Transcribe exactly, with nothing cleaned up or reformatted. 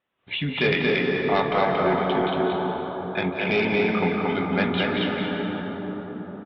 A few days after I lifted and came in complimentary.